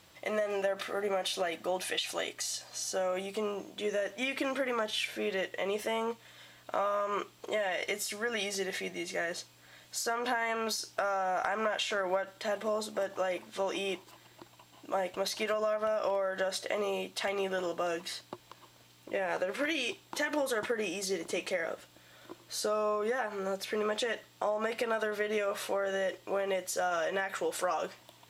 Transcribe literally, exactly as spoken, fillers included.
And then they're pretty much like goldfish flakes. So you can do that. You can pretty much feed it anything. Um, yeah, it's really easy to feed these guys. Sometimes, uh, I'm not sure what tadpoles, but like they'll eat like mosquito larvae or just any tiny little bugs. Yeah, they're pretty, tadpoles are pretty easy to take care of. So yeah, that's pretty much it. I'll make another video for that when it's uh, an actual frog.